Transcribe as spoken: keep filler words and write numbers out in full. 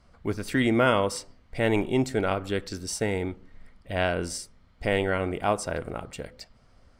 With a three D mouse, panning into an object is the same as panning around on the outside of an object.